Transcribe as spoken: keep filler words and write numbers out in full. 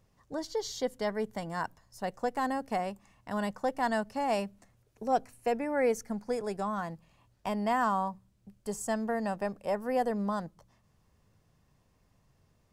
Let's just shift everything up. So I click on OK, and when I click on OK, look, February is completely gone, and now December, November, every other month